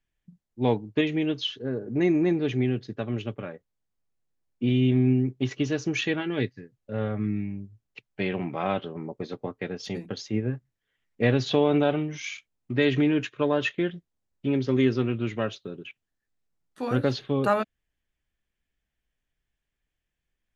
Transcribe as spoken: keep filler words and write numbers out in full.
Logo, dois minutos, eh, nem, nem dois minutos e estávamos na praia. E, e se quiséssemos sair à noite, hum, tipo, para ir a um bar, uma coisa qualquer assim Sim. parecida, era só andarmos dez minutos para o lado esquerdo, tínhamos ali a zona dos bares todos. Por Pois, acaso foi, estava